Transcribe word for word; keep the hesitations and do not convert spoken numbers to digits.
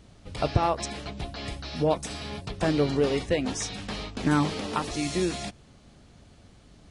about what fandom really thinks. Now, after you do